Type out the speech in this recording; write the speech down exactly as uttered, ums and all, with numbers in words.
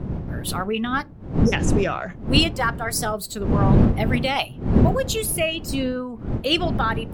are we not? Yes, we are. We adapt ourselves to the world every day. What would you say to able-bodied